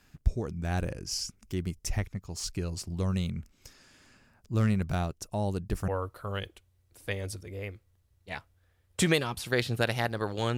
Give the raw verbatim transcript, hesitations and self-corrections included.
important that is. It gave me technical skills, learning, learning about all the different... More current fans of the game. Yeah. Two main observations that I had. Number one,